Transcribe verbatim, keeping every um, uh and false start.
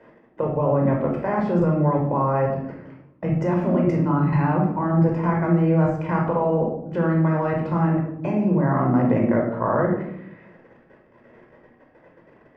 the welling up of fascism worldwide. I definitely did not have armed attack on the U S Capitol during my lifetime anywhere on my bingo card.